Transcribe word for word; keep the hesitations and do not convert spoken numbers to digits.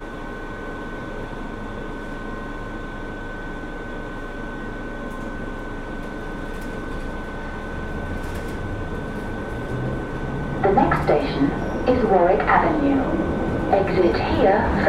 The next station is Warwick Avenue. Exit here.